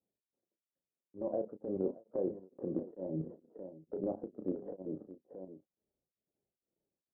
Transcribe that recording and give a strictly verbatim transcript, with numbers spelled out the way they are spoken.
Not everything that's faced can be changed, but nothing can be changed.